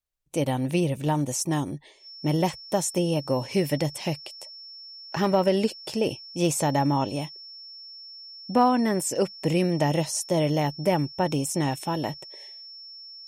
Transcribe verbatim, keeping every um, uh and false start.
i den virvlande snön med lätta steg och huvudet högt. Han var väl lycklig, gissade Amalie. Barnens upprymda röster lät dämpade i snöfallet.